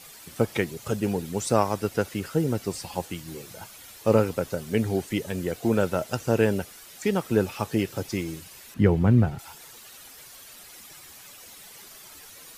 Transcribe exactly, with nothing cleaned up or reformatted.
فكي يقدم المساعدة في خيمة الصحفيين، رغبة منه في أن يكون ذا أثر في نقل الحقيقة يوما ما.